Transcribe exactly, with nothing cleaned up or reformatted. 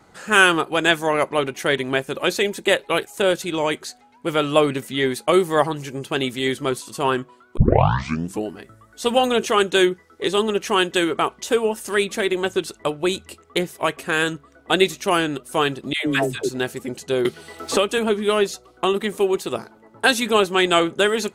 ham whenever I upload a trading method. I seem to get like thirty likes with a load of views, over one hundred twenty views most of the time, for me. So what I'm going to try and do is I'm going to try and do about two or three trading methods a week if I can. I need to try and find new methods and everything to do. So I do hope you guys are looking forward to that. As you guys may know, there is a